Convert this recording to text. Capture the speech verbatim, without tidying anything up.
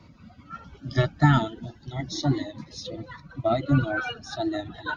The Town of North Salem is served by the North Salem Elementary